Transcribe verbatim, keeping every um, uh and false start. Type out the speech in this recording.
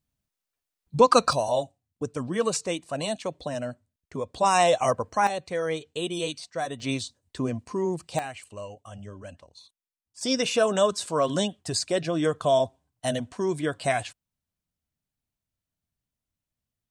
Book a call with the Real Estate Financial Planner to apply our proprietary eighty-eight strategies to improve cash flow on your rentals. See the show notes for a link to schedule your call and improve your cash flow.